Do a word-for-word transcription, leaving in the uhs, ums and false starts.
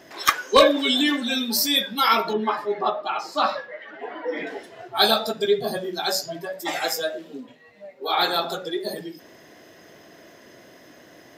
ونوليو للمسيد نعرضوا المحفوظات تاع الصح على قدر أهل العزم تأتي العزائم وعلى قدر أهل